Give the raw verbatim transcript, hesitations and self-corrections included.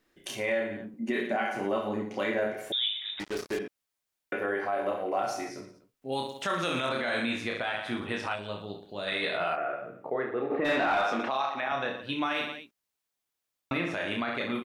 can get back to the level he played at before. He just didn't at a very high level last season. Well, in terms of another guy who needs to get back to his high level of play, uh, Corey Littleton, uh, some talk now that he might, on the inside, he might get moved